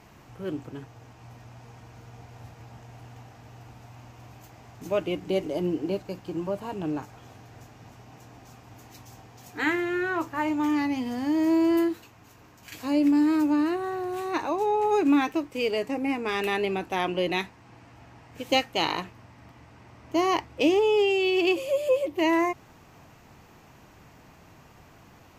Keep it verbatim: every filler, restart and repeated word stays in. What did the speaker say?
เพื่อนปุ่นนะบ่เด็ดเด็ดเด็ดก็กินบ่ท่านนั่นล่ะอ้าวใครมาเนี่ยเหรอใครมาวะโอ้ยมาทุกทีเลยถ้าแม่มานานเนี่ยมาตามเลยนะพี่แจ๊กจ๋าจ้าเอ๊ะ